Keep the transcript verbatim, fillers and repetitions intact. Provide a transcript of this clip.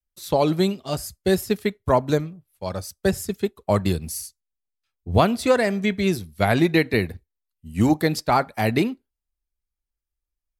solving a specific problem for a specific audience. Once your M V P is validated, you can start adding